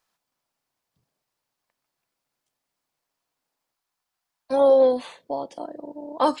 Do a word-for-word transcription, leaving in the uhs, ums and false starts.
어, 맞아요. 아,